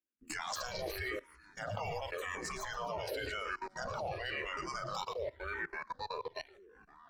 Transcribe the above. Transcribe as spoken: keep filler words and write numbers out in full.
Gas നോക്കി എന്റെ order cancel ചെയ്തെന്ന് മെസ്സേജ് എന്റെ മൊബൈലിൽ വരുന്നത് എന്താ?